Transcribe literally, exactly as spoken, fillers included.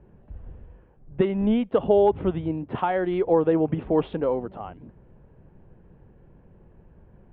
They need to hold for the entirety or they will be forced into overtime.